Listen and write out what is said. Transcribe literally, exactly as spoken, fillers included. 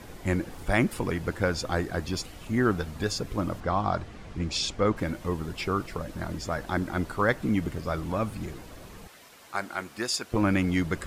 And thankfully, because I, I just hear the discipline of God being spoken over the church right now. He's like, I'm, I'm correcting you because I love you. I'm, I'm disciplining you because